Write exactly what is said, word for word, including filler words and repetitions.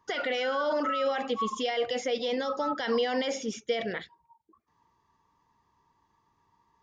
Se creó un río artificial que se llenó con camiones cisterna.